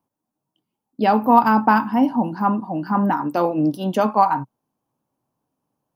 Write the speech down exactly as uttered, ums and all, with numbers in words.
有個亞伯喺紅磡紅磡南道唔見左個銀